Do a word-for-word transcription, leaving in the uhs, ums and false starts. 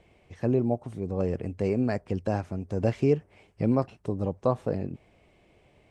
يخلي الموقف يتغير. انت يا اما اكلتها فانت ده خير، يا اما انت ضربتها ف...